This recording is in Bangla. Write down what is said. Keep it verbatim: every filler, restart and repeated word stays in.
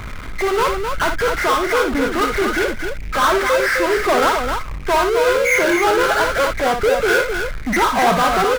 কোনো একটা ট্রাঙ্কের ভেতর থেকে কালকে সই করা তন্ময় সেলভামের একটা কপিতে যা অবাক আমি